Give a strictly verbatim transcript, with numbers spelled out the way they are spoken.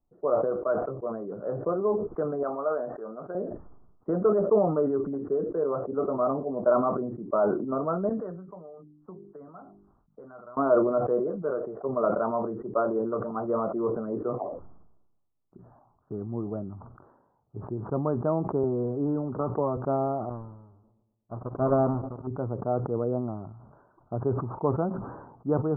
por hacer pactos con ellos. Eso es algo que me llamó la atención, no sé. Siento que es como medio cliché, pero aquí lo tomaron como trama principal. Normalmente eso es como un subtema en la trama de alguna serie, pero aquí es como la trama principal y es lo que más llamativo se me hizo. Sí, muy bueno. Este, Samuel, tengo que ir un rato acá a, a sacar a las herramientas acá que vayan a, a hacer sus cosas. Ya voy a